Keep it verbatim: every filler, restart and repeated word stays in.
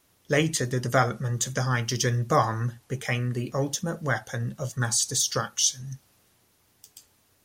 Later the development of the hydrogen bomb became the ultimate weapon of mass destruction.